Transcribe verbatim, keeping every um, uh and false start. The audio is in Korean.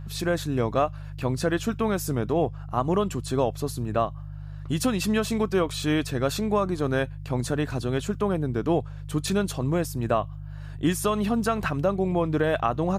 슈레실려가 경찰이 출동했음에도 아무런 조치가 없었습니다. 이천이십 년 신고 때 역시 제가 신고하기 전에 경찰이 가정에 출동했는데도 조치는 전무했습니다. 일선 현장 담당 공무원들의 아동